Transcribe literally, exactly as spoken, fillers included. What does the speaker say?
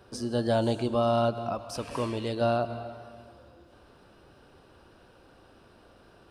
सीधा जाने के बाद आप सबको मिलेगा